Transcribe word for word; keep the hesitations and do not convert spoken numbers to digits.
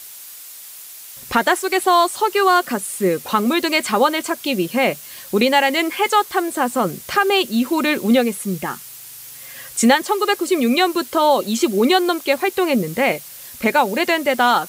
바닷속에서 석유와 가스, 광물 등의 자원을 찾기 위해 우리나라는 해저 탐사선 탐해 이 호를 운영했습니다. 지난 천구백구십육 년부터 이십오 년 넘게 활동했는데 배가 오래된 데다